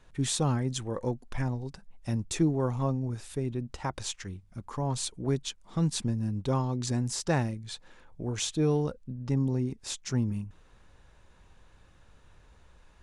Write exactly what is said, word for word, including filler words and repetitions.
whose sides were oak-panelled, and two were hung with faded tapestry, across which huntsmen and dogs and stags were still dimly streaming.